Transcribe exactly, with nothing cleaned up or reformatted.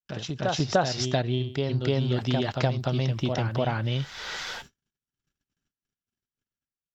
La città, la città si sta riempiendo, riempiendo di accampamenti temporanei, temporanei